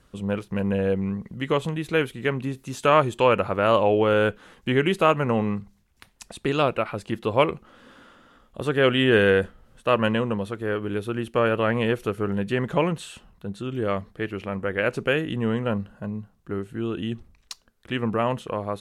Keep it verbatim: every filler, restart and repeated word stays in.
som helst, men øh, vi går sådan lige slavisk igennem de, de større historier, der har været, og øh, vi kan lige starte med nogle spillere, der har skiftet hold, og så kan jeg jo lige øh, starte med at nævne dem, og så kan jeg, vil jeg så lige spørge jer drenge efterfølgende. Jamie Collins, den tidligere Patriots linebacker, er tilbage i New England. Han blev fyret i Cleveland Browns og har